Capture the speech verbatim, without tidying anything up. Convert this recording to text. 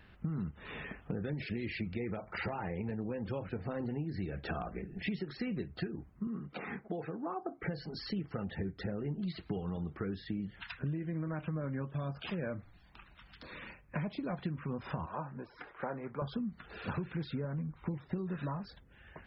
Hmm. Well, eventually she gave up trying and went off to find an easier target. She succeeded, too. Hmm. Bought a rather pleasant seafront hotel in Eastbourne on the proceeds. Leaving the matrimonial path clear. Had she loved him from afar, Miss Franny Blossom? A hopeless yearning fulfilled at last?